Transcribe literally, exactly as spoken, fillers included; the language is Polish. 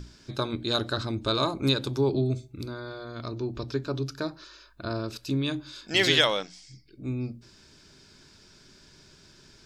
tam Jarka Hampela, nie, to było u e, albo u Patryka Dudka e, w teamie. Nie gdzie, widziałem. M,